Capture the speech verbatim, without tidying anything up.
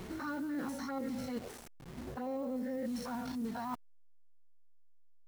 Problem is hard to fix. All the good you're talking about